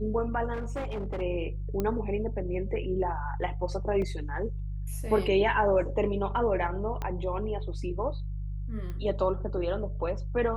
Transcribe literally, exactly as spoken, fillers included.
un buen balance entre una mujer independiente y la la esposa tradicional, porque Sí. ella ador terminó adorando a Jon y a sus hijos, Mm. y a todos los que tuvieron después, pero